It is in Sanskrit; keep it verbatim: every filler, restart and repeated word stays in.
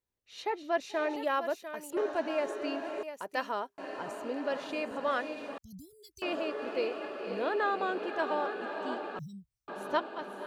षड् वर्षाणि यावत् अस्मिन् पदे अस्ति, अतः अस्मिन् वर्षे भवान् पदोन्नतेः कृते न नामाङ्कितः इति अहं स्तब्धः।